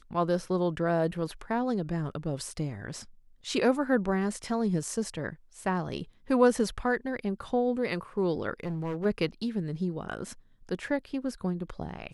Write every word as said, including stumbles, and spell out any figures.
while this little drudge was prowling about above stairs. She overheard Brass telling his sister, Sally, who was his partner and colder and crueler and more wicked even than he was, the trick he was going to play.